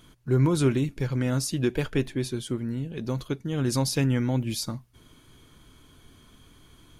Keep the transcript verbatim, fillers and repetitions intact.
Le mausolée permet ainsi de perpétuer ce souvenir et d'entretenir les enseignements du saint.